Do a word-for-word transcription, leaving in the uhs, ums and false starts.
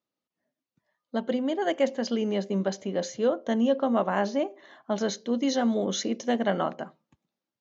La primera d'aquestes línies d'investigació tenia com a base els estudis amb oòcits de granota.